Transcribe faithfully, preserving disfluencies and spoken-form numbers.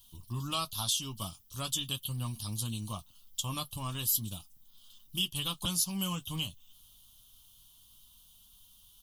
룰라 다 시우바 브라질 대통령 당선인과 전화통화를 했습니다. 미 백악관 성명을 통해